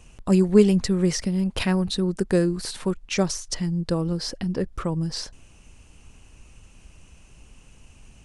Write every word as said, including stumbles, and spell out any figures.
Are you willing to risk an encounter with the ghost for just ten dollars and a promise?